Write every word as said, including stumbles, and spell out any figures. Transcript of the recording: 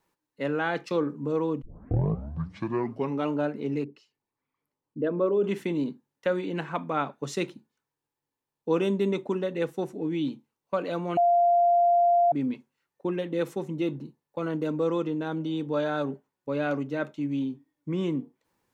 e laacol mbaroodi gongal ngal e lekki. Nde mbaroodi fini tawi ina haɓɓa o seki o rendini kulle ɗe fof o wi'i hol e mon ɓimi. Kulle ɗe fof jeddi kono nde mbaroodi namdi boyaaru boyaaru jabti wi'i min